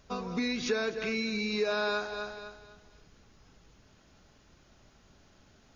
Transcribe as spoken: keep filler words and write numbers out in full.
رب شقيا